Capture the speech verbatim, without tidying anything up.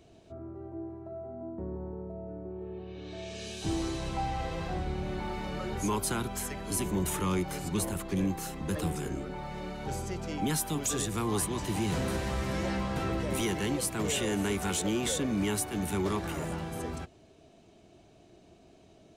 Mozart, Sigmund Freud, Gustav Klimt, Beethoven. Miasto przeżywało złoty wiek. Wiedeń stał się najważniejszym miastem w Europie.